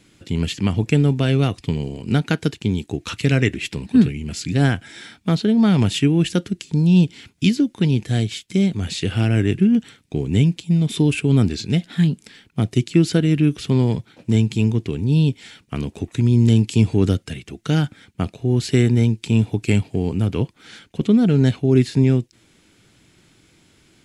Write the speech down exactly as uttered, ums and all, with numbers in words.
と言いまして、まあ、保険の場合はその何かあった時にこうかけられる人のことを言いますが、うん、まあ、それがまあまあ死亡した時に遺族に対してまあ支払われるこう年金の総称なんですね。はい。まあ、適用されるその年金ごとにあの国民年金法だったりとか、まあ、厚生年金保険法など異なるね法律によって